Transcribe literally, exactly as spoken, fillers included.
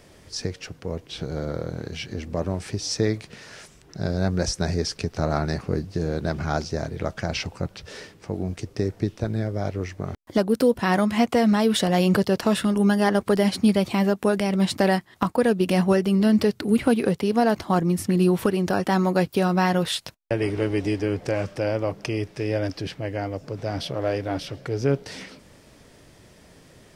cégcsoport és, és Baromfi cég. Nem lesz nehéz kitalálni, hogy nem házgyári lakásokat fogunk itt építeni a városban. Legutóbb három hete, május elején kötött hasonló megállapodást Nyíregyháza polgármestere. Akkor a Bige Holding döntött úgy, hogy öt év alatt harminc millió forinttal támogatja a várost. Elég rövid idő telt el a két jelentős megállapodás aláírása között.